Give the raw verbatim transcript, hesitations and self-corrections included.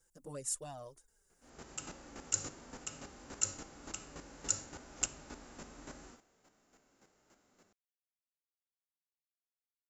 The boy swelled.